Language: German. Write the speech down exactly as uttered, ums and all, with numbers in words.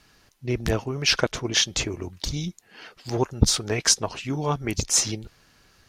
Neben der römisch-katholischen Theologie wurden zunächst noch Jura, Medizin